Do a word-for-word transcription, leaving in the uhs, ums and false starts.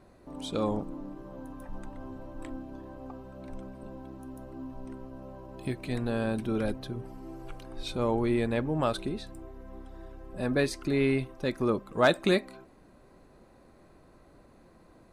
So you can uh, do that too. So we enable mouse keys and basically take a look. Right click,